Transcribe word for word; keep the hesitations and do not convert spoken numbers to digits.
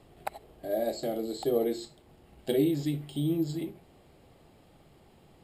É, senhoras e senhores, três e quinze.